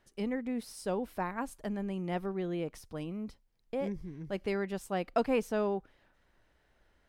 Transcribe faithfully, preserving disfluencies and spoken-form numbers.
introduced so fast, and then they never really explained it. Mm-hmm. Like they were just like, okay, so